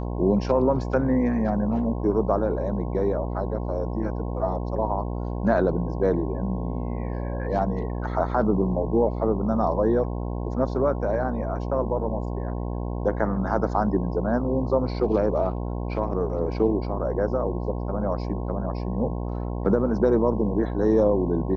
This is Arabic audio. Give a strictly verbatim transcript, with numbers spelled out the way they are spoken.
وإن شاء الله مستني يعني إن هو ممكن يرد عليا الأيام الجاية أو حاجة، فدي هتبقى بصراحة نقلة بالنسبة لي، لأني يعني حابب الموضوع وحابب إن أنا أغير وفي نفس الوقت يعني أشتغل بره مصر. يعني ده كان هدف عندي من زمان، ونظام الشغل هيبقى شهر شغل وشهر اجازه، او بالظبط ثمانية وعشرين و ثمانية وعشرين يوم، فده بالنسبه لي برضو مريح ليا وللبيت.